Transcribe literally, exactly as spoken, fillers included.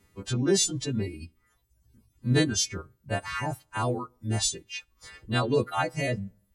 to listen to me minister that half-hour message. Now, look, I've had